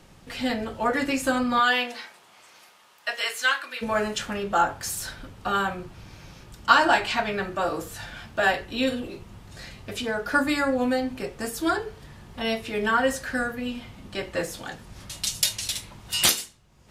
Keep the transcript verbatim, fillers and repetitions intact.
You can order these online. It's not going to be more than twenty bucks. Um, I like having them both, but you, if you're a curvier woman, get this one, and if you're not as curvy, get this one.